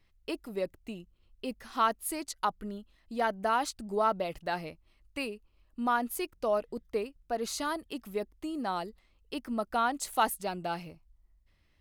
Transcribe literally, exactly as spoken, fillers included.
ਇੱਕ ਵਿਅਕਤੀ ਇੱਕ ਹਾਦਸੇ 'ਚ ਆਪਣੀ ਯਾਦਦਾਸ਼ਤ ਗੁਆ ਬੈਠਦਾ ਹੈ ਤੇ ਮਾਨਸਿਕ ਤੌਰ ਉੱਤੇ ਪਰੇਸ਼ਾਨ ਇੱਕ ਵਿਅਕਤੀ ਨਾਲ ਇੱਕ ਮਕਾਨ 'ਚ ਫਸ ਜਾਂਦਾ ਹੈ।